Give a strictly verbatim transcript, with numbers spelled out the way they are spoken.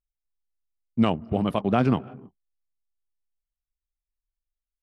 Não, por minha faculdade não.